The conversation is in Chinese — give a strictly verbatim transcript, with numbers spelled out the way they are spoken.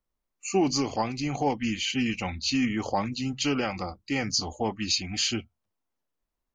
数字黄金货币是一种基于黄金质量的电子货币形式。